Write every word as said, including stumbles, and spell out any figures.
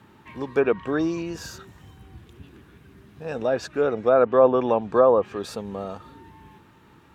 A little bit of breeze. Man, life's good. I'm glad I brought a little umbrella for some uh,